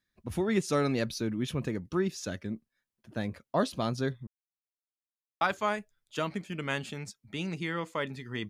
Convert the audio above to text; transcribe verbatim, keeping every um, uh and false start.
Before we get started on the episode, we just want to take a brief second to thank our sponsor, Wi-Fi, jumping through dimensions, being the hero fighting to create